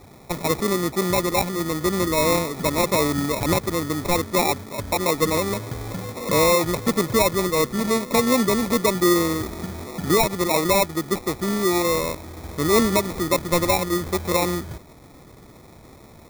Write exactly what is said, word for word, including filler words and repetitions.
حريصين ان يكون النادي الاهلي من ضمن الجامعات او الاماكن اللي بنشارك فيها ابطالنا وزمايلنا. بنحتفل فيها بيوم القتيل، وكان يوم جميل جدا بيعجب الاولاد وبيتبسطوا فيه، ونقول لمجلس اداره النادي الاهلي شكرا